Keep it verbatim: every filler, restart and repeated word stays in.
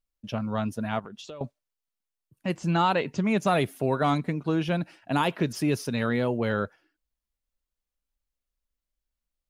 on runs and average. So it's not a, to me, it's not a foregone conclusion. And I could see a scenario where